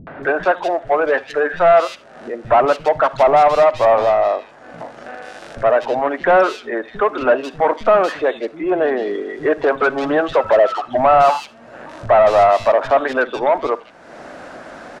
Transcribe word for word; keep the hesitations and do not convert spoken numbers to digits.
Pensar cómo poder expresar en pocas palabras para, para comunicar eh, toda la importancia que tiene este emprendimiento para Tucumán, para, la, para San Miguel de Tucumán, pero